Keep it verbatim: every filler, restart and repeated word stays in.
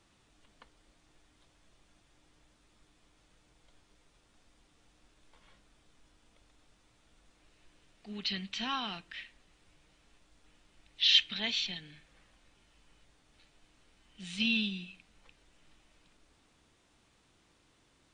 Guten Tag. Sprechen. Sie.